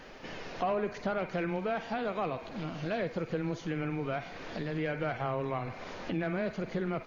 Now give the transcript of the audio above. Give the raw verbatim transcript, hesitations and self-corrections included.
قولك ترك المباح هذا غلط، لا يترك المسلم المباح الذي أباحه الله، إنما يترك المكروه.